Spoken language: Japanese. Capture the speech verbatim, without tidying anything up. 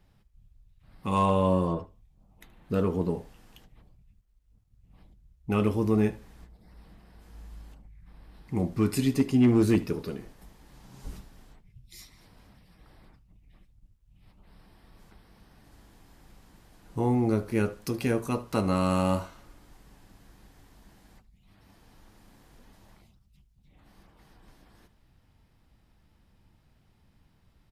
ああ、なるほど。なるほどね。もう物理的にむずいってことね。音楽やっときゃよかったな。